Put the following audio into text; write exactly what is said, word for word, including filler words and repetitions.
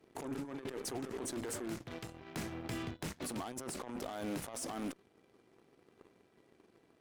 Kontinuität zu hundert Prozent erfüllen. Zum Einsatz kommt ein fast einunddreißig